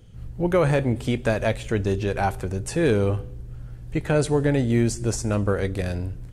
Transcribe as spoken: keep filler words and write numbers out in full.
We'll go ahead and keep that extra digit after the two because we're going to use this number again